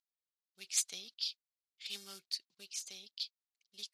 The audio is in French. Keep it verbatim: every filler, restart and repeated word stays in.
Wikstake, Remote Wikstake, Leak